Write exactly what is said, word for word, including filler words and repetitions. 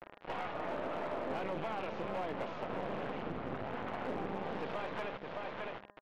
Hän on väärässä paikassa. Te päättelette, päättelette.